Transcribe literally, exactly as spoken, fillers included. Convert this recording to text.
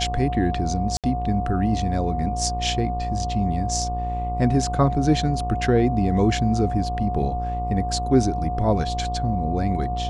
patriotism steeped in Parisian elegance shaped his genius, and his compositions portrayed the emotions of his people in exquisitely polished tonal language.